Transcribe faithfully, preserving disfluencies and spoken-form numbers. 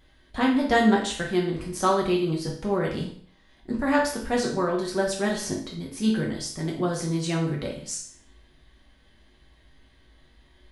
Time had done much for him in consolidating his authority, and perhaps the present world is less reticent in its eagerness than it was in his younger days.